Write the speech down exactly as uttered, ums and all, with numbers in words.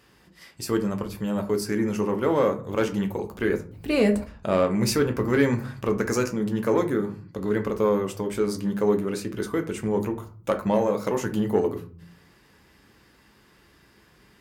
И сегодня напротив меня находится Ирина Журавлева, врач-гинеколог. Привет. Привет. Мы сегодня поговорим про доказательную гинекологию, поговорим про то, что вообще с гинекологией в России происходит, почему вокруг так мало хороших гинекологов.